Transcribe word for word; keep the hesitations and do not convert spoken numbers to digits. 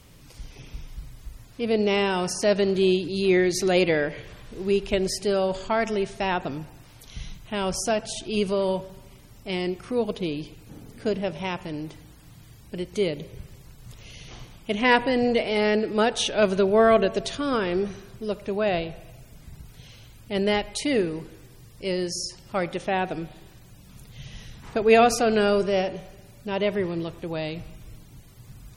Even now, seventy years later, we can still hardly fathom how such evil and cruelty could have happened, but it did. It happened, and much of the world at the time looked away. And that, too, is hard to fathom. But we also know that not everyone looked away.